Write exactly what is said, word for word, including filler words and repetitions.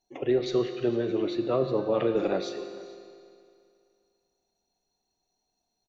Faria els seus primers recitals al barri de Gràcia.